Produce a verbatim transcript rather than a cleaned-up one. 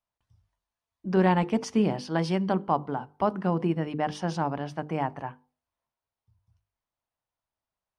Durant aquests dies la gent del poble pot gaudir de diverses obres de teatre.